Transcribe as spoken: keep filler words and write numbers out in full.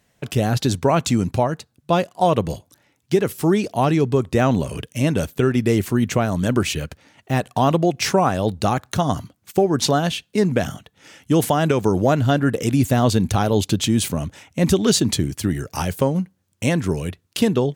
Podcast is brought to you in part by Audible. Get a free audiobook download and a thirty-day free trial membership at audibletrial.com forward slash inbound. You'll find over one hundred eighty thousand titles to choose from and to listen to through your iPhone, Android, Kindle,